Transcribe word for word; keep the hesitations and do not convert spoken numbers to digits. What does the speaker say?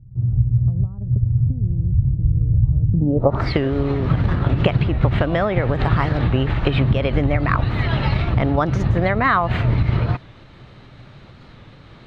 a lot of the key to our being able to get people familiar with the Highland beef is you get it in their mouth. And once it's in their mouth,